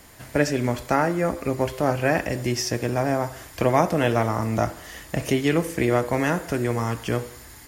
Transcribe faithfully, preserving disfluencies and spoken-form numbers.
Prese il mortaio, lo portò al re e disse che l'aveva trovato nella landa e che glielo offriva come atto di omaggio.